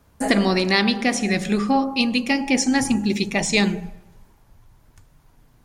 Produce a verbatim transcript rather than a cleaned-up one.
Las termodinámicas y de flujo indican que es una simplificación.